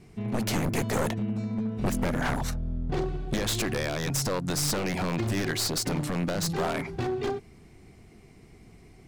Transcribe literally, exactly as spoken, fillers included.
I can't get good with better health. Yesterday I installed this Sony home theater system from Best Buy.